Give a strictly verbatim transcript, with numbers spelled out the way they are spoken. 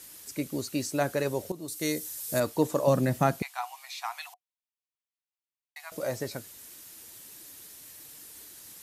इसकी उसकी इस्लाह करे, वो खुद उसके कुफ्र और निफाक के कामों में शामिल हो, तो ऐसे शख्स